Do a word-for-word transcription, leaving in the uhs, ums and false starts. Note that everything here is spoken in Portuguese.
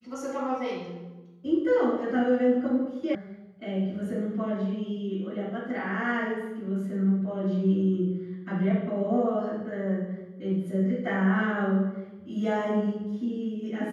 que você estava vendo? Então, eu estava vendo como que é, eh, que você não pode olhar para trás, que você não pode abrir a porta, etc e tal. E aí que,